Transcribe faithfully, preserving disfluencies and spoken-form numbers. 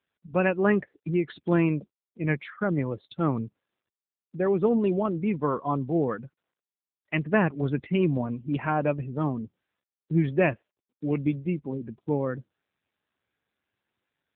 but at length he explained in a tremulous tone, there was only one beaver on board, and that was a tame one he had of his own, whose death would be deeply deplored.